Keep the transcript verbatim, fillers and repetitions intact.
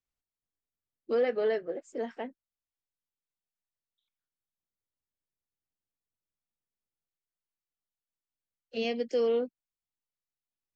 Boleh, boleh, boleh. Silahkan. Iya, betul.